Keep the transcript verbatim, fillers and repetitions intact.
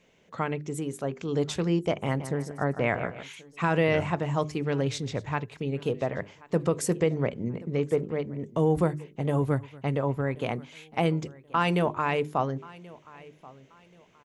chronic disease. Like literally the answers are there. How to yeah. have a healthy relationship, how to communicate better. The books have been written. They've been written over and over and over again. And I know I fall in